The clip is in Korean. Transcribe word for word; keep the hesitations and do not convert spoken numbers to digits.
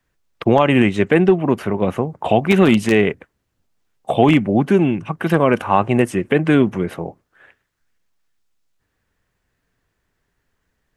동아리를 이제 밴드부로 들어가서 거기서 이제 거의 모든 학교 생활을 다 하긴 했지, 밴드부에서.